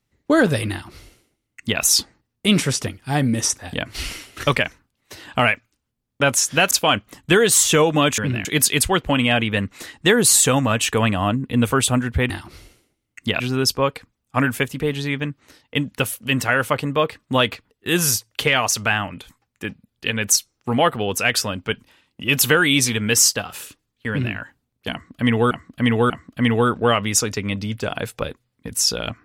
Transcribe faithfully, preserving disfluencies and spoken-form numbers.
Where are they now? Yes. Interesting. I missed that. Yeah. Okay. All right. That's that's fine. There is so much in there. It's it's worth pointing out even. There is so much going on in the first one hundred pages. Now. Yeah. Of this book. one hundred fifty pages even. In the f- entire fucking book. Like, this is chaos abound. It, and it's remarkable. It's excellent. But it's very easy to miss stuff here and mm. there. Yeah. I mean, we're I mean, we're I mean, we're we're obviously taking a deep dive, but it's uh